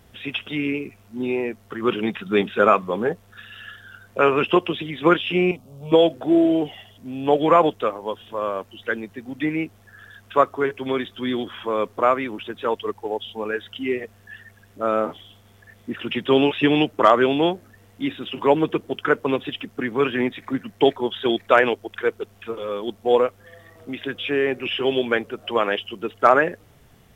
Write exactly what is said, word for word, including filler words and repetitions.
всички ние, привърженици, да им се радваме, защото си извърши много, много работа в последните години. Това, което Мари Стоилов прави, въобще цялото ръководство на Левски е а, изключително силно, правилно и с огромната подкрепа на всички привърженици, които толкова всеотайно подкрепят а, отбора. Мисля, че е дошъл моментът това нещо да стане.